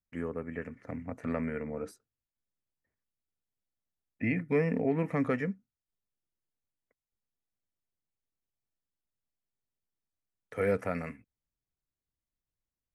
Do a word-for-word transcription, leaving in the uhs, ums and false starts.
diyor olabilirim. Tam hatırlamıyorum orası. İyi ben- olur kankacığım. Toyota'nın.